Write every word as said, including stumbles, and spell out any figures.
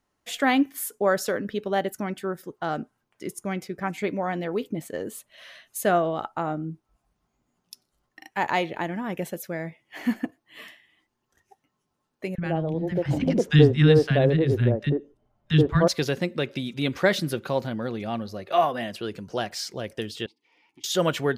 strengths, or certain people that it's going to ref- um, it's going to concentrate more on their weaknesses. So um, I, I I don't know. I guess that's where thinking about it a little bit. I think it's there's the other side of it is that it, there's parts, because I think like the the impressions of Kaldheim early on was like, oh man, it's really complex. Like there's just so much word